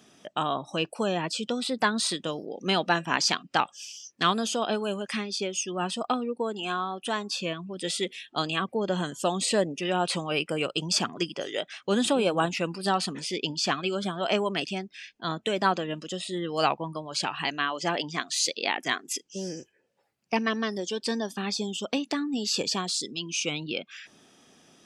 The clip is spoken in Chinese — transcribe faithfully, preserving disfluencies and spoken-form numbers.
呃回馈啊，其实都是当时的我没有办法想到。然后那时候诶我也会看一些书啊，说哦，如果你要赚钱，或者是呃你要过得很丰盛，你就要成为一个有影响力的人。我那时候也完全不知道什么是影响力，我想说诶我每天呃对到的人不就是我老公跟我小孩吗？我是要影响谁呀、啊、这样子。嗯，但慢慢的就真的发现说，诶当你写下使命宣言，